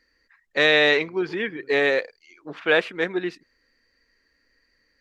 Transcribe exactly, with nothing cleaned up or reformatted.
É, inclusive, é, o Flash mesmo, ele